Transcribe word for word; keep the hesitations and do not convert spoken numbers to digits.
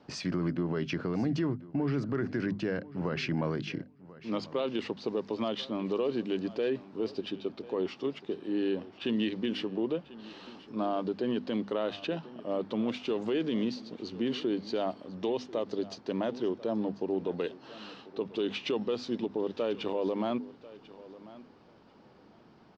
світловідбиваючих елементів може зберегти життя вашій малечі. Насправді, щоб себе позначити на дорозі, для дітей вистачить от такої штучки, і чим їх більше буде на дитині, тим краще, тому що видимість збільшується до ста тридцяти метрів у темну пору доби. Тобто, якщо без світлоповертаючого елементу